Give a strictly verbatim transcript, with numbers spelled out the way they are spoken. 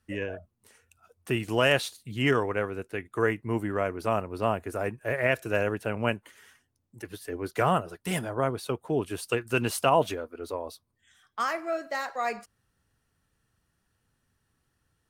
Yeah. The last year or whatever that the Great Movie Ride was on, it was on because I after that every time I went, it was it was gone. I was like, damn, that ride was so cool. Just like the nostalgia of it is awesome. I rode that ride.